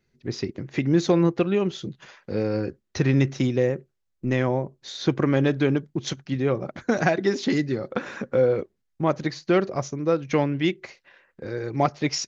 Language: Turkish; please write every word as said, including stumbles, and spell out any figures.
Gitmeseydim. Filmin sonunu hatırlıyor musun? Ee, Trinity ile Neo Superman'e dönüp uçup gidiyorlar. Herkes şey diyor. Ee, Matrix dört aslında John Wick, e, Matrix